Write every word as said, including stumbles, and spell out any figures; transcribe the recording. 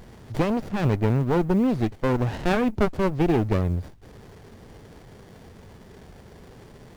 James Hannigan wrote the music for the Harry Potter video games.